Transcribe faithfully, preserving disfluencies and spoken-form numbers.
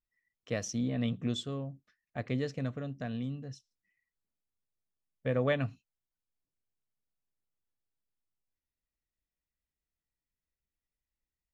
que hacían e incluso aquellas que no fueron tan lindas. Pero bueno,